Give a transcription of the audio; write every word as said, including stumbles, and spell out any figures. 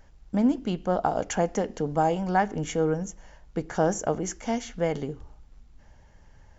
Many people are attracted to buying life insurance because of its cash value.